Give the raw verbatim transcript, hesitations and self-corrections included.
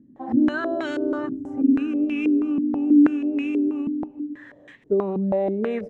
nothing. The waves